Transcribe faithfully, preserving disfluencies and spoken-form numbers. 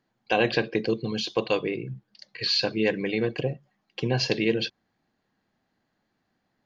Tal exactitud només es pot obeir que se sabia al mil·límetre quina seria la seva dimensió.